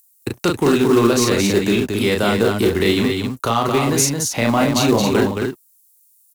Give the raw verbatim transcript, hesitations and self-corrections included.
രക്തക്കുഴലുകളുള്ള ശരീരത്തിൽ ഏതാണ്ട് എവിടെയും കാർവേനസ് ഹെമാൻജിയോമകൾ